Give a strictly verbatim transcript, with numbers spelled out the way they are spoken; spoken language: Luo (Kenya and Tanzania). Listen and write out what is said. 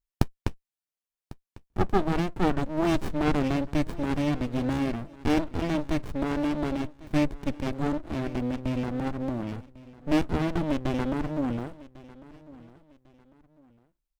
Kopogore kod ng'wech mar Olympics ma Rio de Janeiro, en Olympics mane mane Faith Kipyegon oyudo midila mar mula? Ne oyudo midila mar mula?